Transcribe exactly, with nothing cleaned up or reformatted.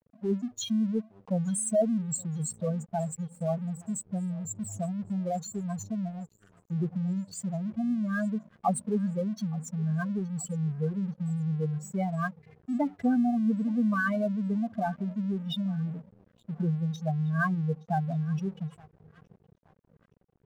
positivo, com uma série de sugestões para as reformas que estão em discussão no Congresso Nacional. O documento será encaminhado aos presidentes do Senado, do senador do Comunidade do Ceará e da Câmara, Rodrigo Maia, do Democratas do Rio de Janeiro. O presidente da A N A, o deputado Ana Juca